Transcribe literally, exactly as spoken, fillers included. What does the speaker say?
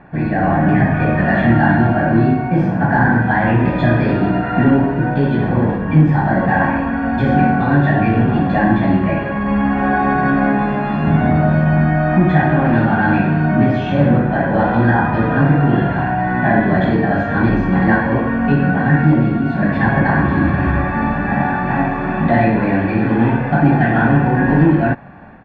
और भी हद से प्रदर्शन कारियों पर हुई इस मकान फायरिंग के चलते ही लोग उत्तेजित हो हिंसा पर उतर आए, जिसमें पांच अंग्रेजों की जान चली गई। ऊंचा तोड़नावाला में मिस शेरवुड पर हुआ हमला दुर्भाग्यपूर्ण था, परंतु अचेत अवस्था में इस महिला को एक भारतीय ने ही सुरक्षा प्रदान की। डरे हुए अंग्रेजों ने अपने परिवारों को कोहिनूर